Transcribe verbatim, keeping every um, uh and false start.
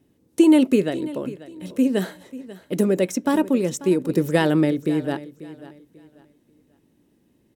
Την ελπίδα, λοιπόν. Ελπίδα. ελπίδα. ελπίδα. Εν τω μεταξύ, πάρα πολύ αστείο που τη βγάλαμε ελπίδα.